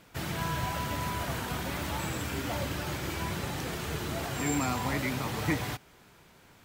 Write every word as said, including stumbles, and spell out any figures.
Nhưng mà quay điện thoại